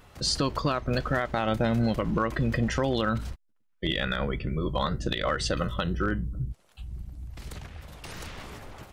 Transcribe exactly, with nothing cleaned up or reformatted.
Still clapping the crap out of them with a broken controller. But yeah, now we can move on to the R seven hundred.